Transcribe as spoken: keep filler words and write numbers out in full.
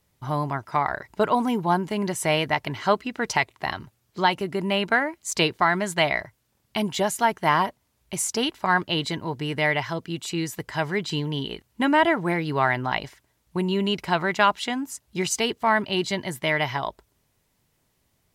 home, or car, but only one thing to say that can help you protect them. Like a good neighbor, State Farm is there. And just like that, a State Farm agent will be there to help you choose the coverage you need, no matter where you are in life. When you need coverage options, your State Farm agent is there to help.